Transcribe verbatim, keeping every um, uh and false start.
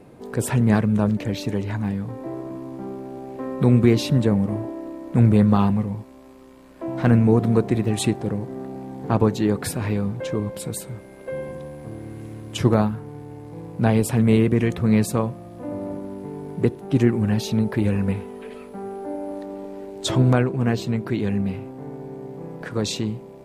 그 삶의 아름다운 결실을 향하여 농부의 심정으로, 농부의 마음으로 하는 모든 것들이 될 수 있도록 아버지 역사하여 주옵소서. 주가 나의 삶의 예배를 통해서 맺기를 원하시는 그 열매, 정말 원하시는 그 열매, 그것이